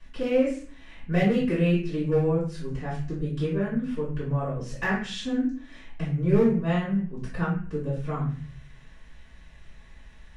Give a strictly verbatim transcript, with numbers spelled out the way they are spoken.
case, many great rewards would have to be given for tomorrow's action, and new men would come to the front.